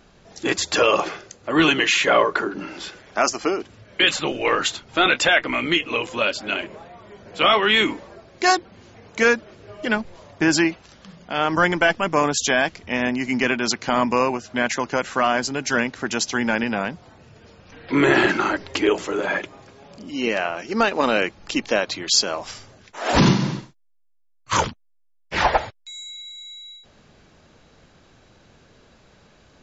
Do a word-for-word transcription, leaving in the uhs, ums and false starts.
It's tough. I really miss shower curtains. How's the food? It's the worst. Found a tack of my meatloaf last night. So how were you? Good. Good. You know, busy. I'm bringing back my bonus jack, and you can get it as a combo with natural cut fries and a drink for just three ninety-nine. Man, I'd kill for that. Yeah, you might want to keep that to yourself.